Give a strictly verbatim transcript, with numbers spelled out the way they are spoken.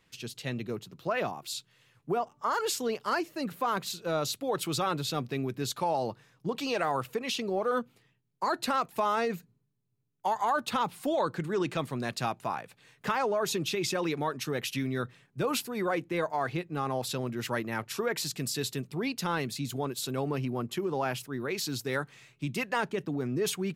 just tend to go to the playoffs. Well, honestly, I think Fox uh, Sports was onto something with this call. Looking at our finishing order, our top five, our, our top four could really come from that top five. Kyle Larson, Chase Elliott, Martin Truex Junior Those three right there are hitting on all cylinders right now. Truex is consistent. Three times he's won at Sonoma. He won two of the last three races there. He did not get the win this week.